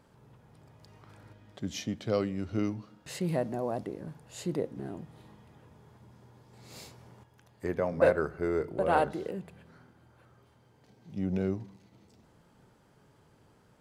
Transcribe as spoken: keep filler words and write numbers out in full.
Did she tell you who? She had no idea. She didn't know. It don't but, matter who it was. But I did. You knew?